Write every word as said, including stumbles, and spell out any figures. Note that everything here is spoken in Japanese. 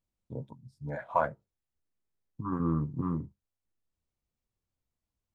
そうですね。はい。うん、うん。